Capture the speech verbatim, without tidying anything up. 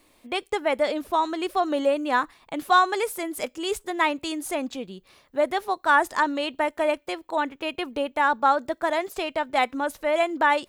predict the weather informally for millennia and formally since at least the nineteenth century. Weather forecasts are made by collective quantitative data about the current state of the atmosphere and by